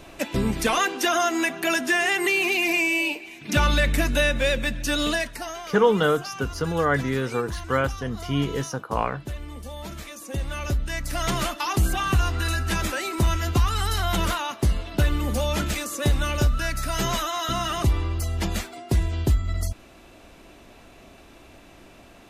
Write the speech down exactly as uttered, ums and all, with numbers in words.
Kittel notes that similar ideas are expressed in T. Issachar.